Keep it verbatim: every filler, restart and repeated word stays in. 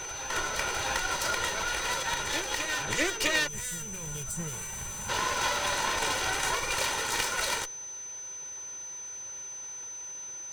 You can't.